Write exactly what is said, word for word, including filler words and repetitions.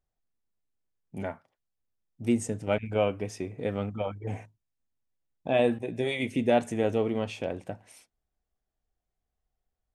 No, Vincent Van Gogh, sì, è Van Gogh. Eh, de- dovevi fidarti della tua prima scelta.